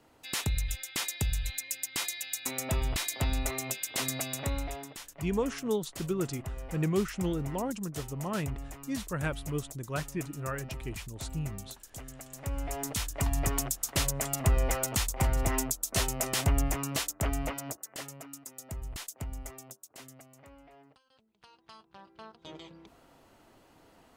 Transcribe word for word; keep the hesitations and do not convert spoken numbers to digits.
The emotional stability and emotional enlargement of the mind is perhaps most neglected in our educational schemes.